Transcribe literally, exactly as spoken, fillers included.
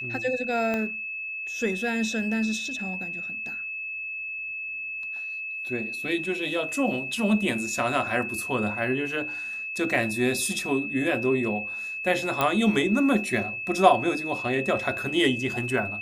它这个这个水虽然深，但是市场我感觉很大。对，所以就是要这种这种点子想想还是不错的，还是就是就感觉需求永远都有，但是呢好像又没那么卷，不知道没有经过行业调查，可能也已经很卷了。